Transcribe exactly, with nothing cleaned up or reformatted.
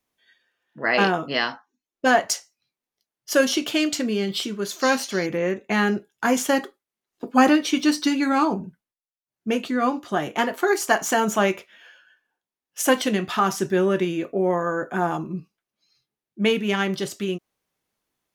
Right. Um, yeah. But so she came to me and she was frustrated. And I said, why don't you just do your own? Make your own play. And at first that sounds like such an impossibility, or um, maybe I'm just being